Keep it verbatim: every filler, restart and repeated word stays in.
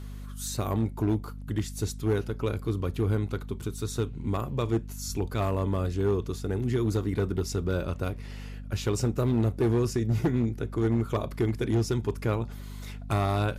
sám kluk, když cestuje takhle jako s baťohem, tak to přece se má bavit s lokálama, že jo, to se nemůže uzavírat do sebe a tak. A šel jsem tam na pivo s jedním takovým chlápkem, kterýho jsem potkal a